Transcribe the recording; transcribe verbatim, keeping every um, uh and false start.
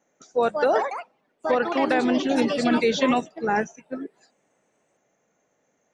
for the for two-dimensional implementation of classical